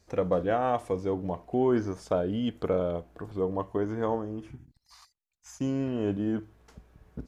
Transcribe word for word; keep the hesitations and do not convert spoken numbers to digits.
trabalhar, fazer alguma coisa, sair pra, pra fazer alguma coisa, realmente. Sim, ele